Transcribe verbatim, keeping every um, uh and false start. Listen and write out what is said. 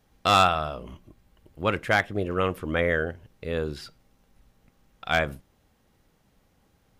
Uh, what attracted me to run for mayor is I've